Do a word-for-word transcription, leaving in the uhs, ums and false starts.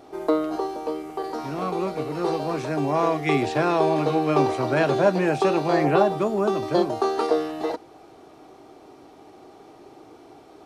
You know, I'm looking for little bunch of them wild geese. How I want to go with them so bad. If I had me a set of wings, I'd go with them, too.